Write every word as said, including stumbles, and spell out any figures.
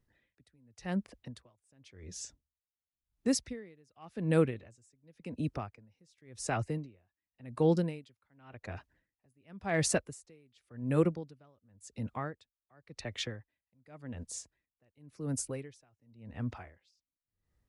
between the tenth and twelfth centuries. This period is often noted as a significant epoch in the history of South India and a golden age of Karnataka, as the empire set the stage for notable developments in art, architecture, and governance that influenced later South Indian empires.